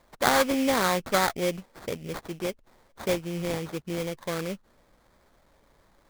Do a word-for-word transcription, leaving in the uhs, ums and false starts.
"Starving now, Trotwood," said Mister Dick, shaking hands with me in a corner.